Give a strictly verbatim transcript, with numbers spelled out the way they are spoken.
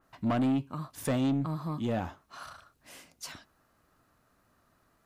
money, 어. fame, 어허. yeah. 자,